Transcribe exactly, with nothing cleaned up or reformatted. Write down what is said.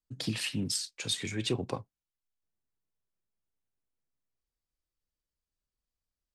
Qu'ils finissent. Tu vois ce que je veux dire ou pas?